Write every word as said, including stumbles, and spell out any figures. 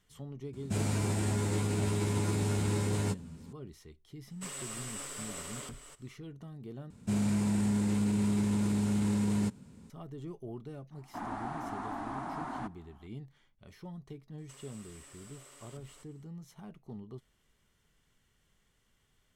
sonuca gelecek var ise kesinlikle bunun üstüne dışarıdan gelen sadece orada yapmak istediğiniz hedefleri çok iyi belirleyin. Ya şu an teknoloji çağında yaşıyoruz. Araştırdığınız her konuda